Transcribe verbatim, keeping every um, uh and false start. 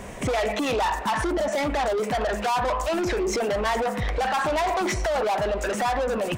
Se alquila, así presenta Revista Mercado en su edición de mayo la fascinante historia del empresario dominicano